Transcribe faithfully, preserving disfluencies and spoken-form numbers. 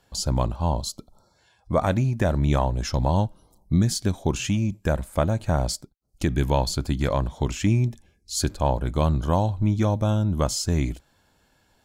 آسمان هاست و علی در میان شما مثل خورشید در فلک است که به واسطه آن خورشید ستارگان راه می‌یابند و سیر.